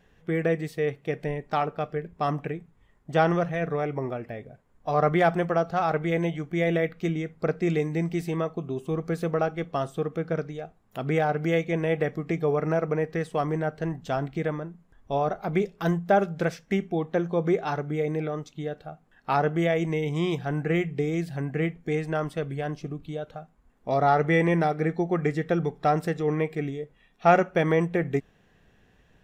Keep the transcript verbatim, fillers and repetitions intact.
पेड़ है जिसे कहते हैं ताड़ का पेड़, पाम ट्री। जानवर है रॉयल बंगाल टाइगर। और अभी आपने पढ़ा था आरबीआई ने यूपीआई लाइट के लिए प्रति लेन देन की सीमा को दो सौ रुपए से बढ़ा के पाँच सौ रुपए कर दिया। अभी आरबीआई के नए डेप्यूटी गवर्नर बने थे स्वामीनाथन जानकीरमन। और अभी अंतरदृष्टि पोर्टल को भी आरबीआई ने लॉन्च किया था। आरबीआई ने ही हंड्रेड डेज हंड्रेड पेज नाम से अभियान शुरू किया था। और आरबीआई ने नागरिकों को डिजिटल भुगतान से जोड़ने के लिए हर पेमेंट